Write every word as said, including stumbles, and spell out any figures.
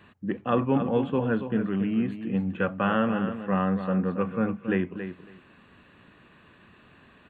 The album also has been released in Japan and France under different labels.